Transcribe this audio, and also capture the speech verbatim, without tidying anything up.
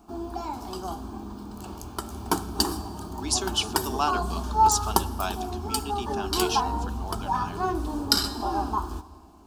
Research for the latter book was funded by the Community Foundation for Northern Ireland.